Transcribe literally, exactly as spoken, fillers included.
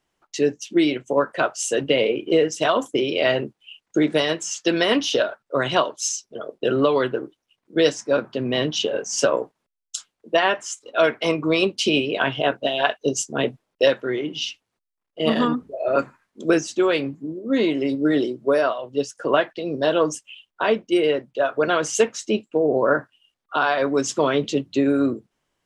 to three to four cups a day is healthy and prevents dementia, or helps, you know, to lower the risk of dementia. So that's, uh, and green tea, I have that as my beverage, and uh-huh. uh, was doing really, really well, just collecting medals. I did, uh, when I was sixty-four, I was going to do